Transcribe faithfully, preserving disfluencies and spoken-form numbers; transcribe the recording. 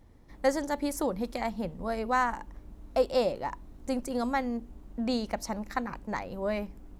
แล้วฉันจะพิสูจน์ให้แกเห็นเว้ยว่าไอเอกอะจริงๆแล้วมันดีกับฉันขนาดไหนเว้ย